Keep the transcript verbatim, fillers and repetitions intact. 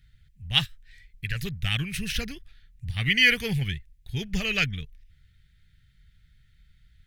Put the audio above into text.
বাহ, এটা তো দারুণ সুস্বাদু। ভাবিনি এরকম হবে। খুব ভালো লাগলো।